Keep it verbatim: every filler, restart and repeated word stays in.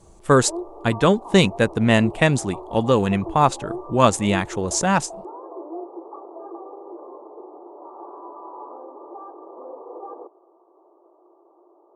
First, I don't think that the man Kemsley, although an imposter, was the actual assassin.